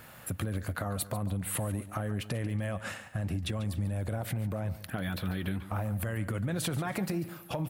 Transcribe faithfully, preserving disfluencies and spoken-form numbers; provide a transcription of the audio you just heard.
the political correspondent for the Irish Daily Mail, and he joins me now. Good afternoon, Brian. How are you, Anton? How are you doing? I am very good. Ministers McEntee, Humphrey